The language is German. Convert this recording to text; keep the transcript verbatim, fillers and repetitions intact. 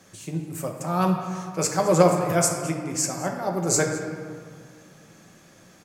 hinten vertan. Das kann man so auf den ersten Blick nicht sagen, aber das